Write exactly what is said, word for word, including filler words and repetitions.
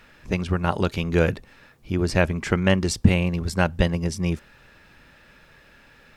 Things were not looking good. He was having tremendous pain. He was not bending his knee.